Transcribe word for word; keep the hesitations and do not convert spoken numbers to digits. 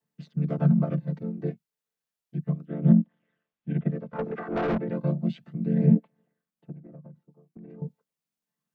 있습니다라는 말을 해야 되는데 이 병수에는 이렇게 돼서 답을 하나 내려가고 싶은데 저는 내려갈 수가 없네요.